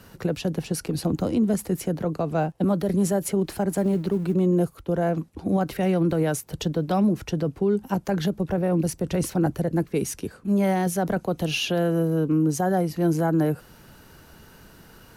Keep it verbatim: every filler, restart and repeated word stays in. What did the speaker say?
Ale przede wszystkim są to inwestycje drogowe, modernizacja, utwardzanie dróg gminnych, które ułatwiają dojazd czy do domów, czy do pól, a także poprawiają bezpieczeństwo na terenach wiejskich. Nie zabrakło też zadań związanych